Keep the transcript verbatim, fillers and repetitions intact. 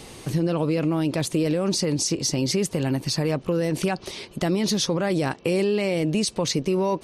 La acción del Gobierno en Castilla y León se, se insiste en la necesaria prudencia y también se subraya el eh, dispositivo